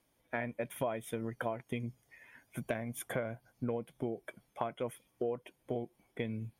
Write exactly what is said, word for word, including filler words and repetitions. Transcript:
an advisor regarding the Danske Notbog, part of Ordbogen.